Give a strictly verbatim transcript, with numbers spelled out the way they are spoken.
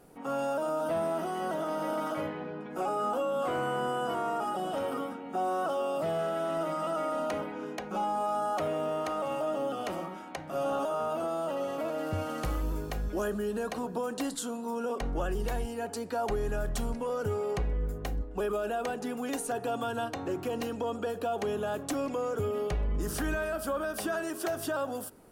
Waimine kubondi chungulo walila ila tika wela tomorrow. Mwebana bandi mwisa kamana leke nimbombeka wela tomorrow. Ifila ya fyo me fyali fe fya